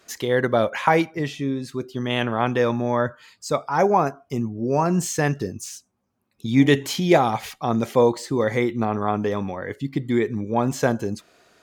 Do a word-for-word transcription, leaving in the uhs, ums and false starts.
scared about height issues with your man, Rondale Moore. So I want in one sentence you to tee off on the folks who are hating on Rondale Moore. If you could do it in one sentence.